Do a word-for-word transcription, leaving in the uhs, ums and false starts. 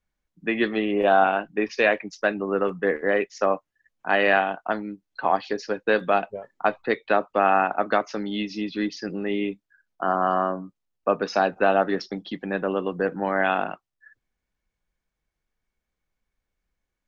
they give me, uh, they say I can spend a little bit, right? So I, uh, I'm cautious with it, but yeah. I've picked up, uh, I've got some Yeezys recently. Um, but besides that, I've just been keeping it a little bit more, uh,